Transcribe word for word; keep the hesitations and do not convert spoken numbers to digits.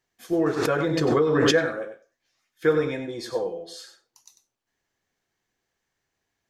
Floors dug into will regenerate, filling in these holes.